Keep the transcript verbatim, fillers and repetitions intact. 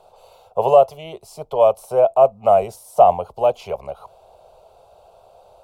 В Латвии ситуация одна из самых плачевных.